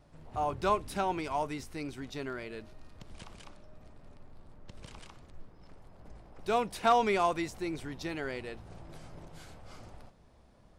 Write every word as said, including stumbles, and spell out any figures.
Oh, don't tell me all these things regenerated. Don't tell me all these things regenerated.